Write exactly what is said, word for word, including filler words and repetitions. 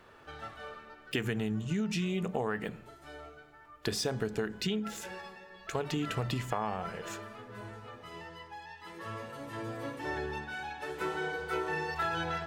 Given in Eugene, Oregon, December thirteenth, twenty twenty-five.